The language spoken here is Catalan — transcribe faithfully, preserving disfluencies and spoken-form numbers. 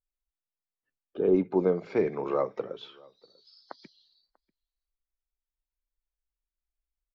Què hi podem fer, nosaltres?